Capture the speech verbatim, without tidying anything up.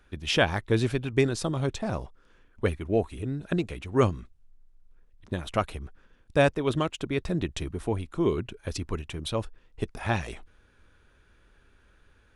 did the shack as if it had been a summer hotel, where he could walk in and engage a room. It now struck him that there was much to be attended to before he could, as he put it to himself, hit the hay.